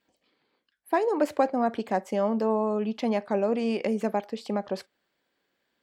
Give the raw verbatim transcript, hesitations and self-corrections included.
Fajną bezpłatną aplikacją do liczenia kalorii i zawartości makroskopii